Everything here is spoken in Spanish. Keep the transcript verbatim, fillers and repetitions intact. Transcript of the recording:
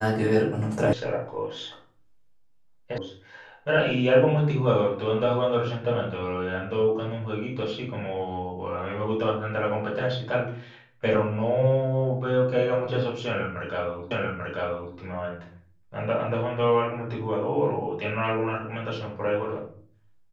nada que ver con Australia. Esa es la cosa. Es- Mira, y algo multijugador, ¿tú andas jugando recientemente? Porque ando buscando un jueguito así como, bueno, a mí me gusta bastante la competencia y tal, pero no veo que haya muchas opciones en el mercado, en el mercado últimamente. ¿Anda, andas jugando algo multijugador o tienes alguna recomendación por ahí guardada?